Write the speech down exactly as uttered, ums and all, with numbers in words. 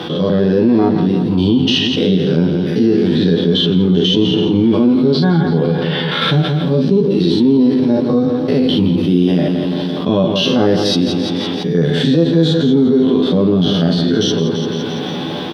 hogy nincs előfizetés működésünk van igazából. Hát az intézményeknek a tekintélye a svájci fizetőeszköz mögött ott van a svájci központ.